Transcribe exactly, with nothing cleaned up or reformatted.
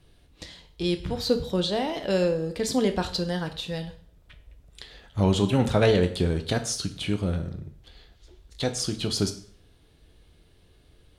Et pour ce projet, euh, quels sont les partenaires actuels ? Alors aujourd'hui, on travaille avec euh, quatre structures, euh, quatre structures so-